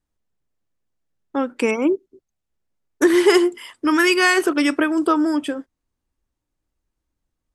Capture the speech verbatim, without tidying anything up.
Ok. No me diga eso, que yo pregunto mucho.